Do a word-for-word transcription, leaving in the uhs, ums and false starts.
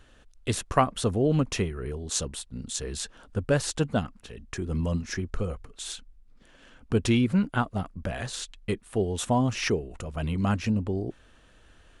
is perhaps of all material substances the best adapted to the monetary purpose. But even at that best it falls far short of an imaginable